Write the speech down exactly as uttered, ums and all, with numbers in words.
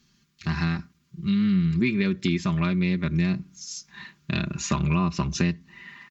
นะฮะอืมวิ่งเร็วจีสองร้อยเมตรแบบเนี้ยเอ่อสองรอบสองเซต